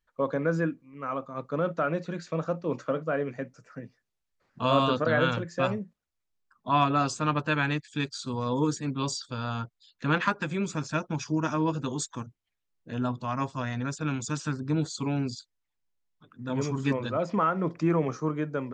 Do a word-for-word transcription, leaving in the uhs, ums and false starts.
هو كان نازل من على على القناه بتاع نتفليكس، فانا خدته واتفرجت عليه من حته تانية. اه انت اه بتتفرج على تمام نتفليكس فاهم. يعني؟ اه لا اصل انا بتابع نتفليكس واو اس ام بلس، فكمان حتى في مسلسلات مشهوره قوي واخده اوسكار لو تعرفها، يعني مثلا مسلسل جيم اوف ثرونز ده جيم اوف مشهور ثرونز جدا. اسمع عنه كتير ومشهور جدا.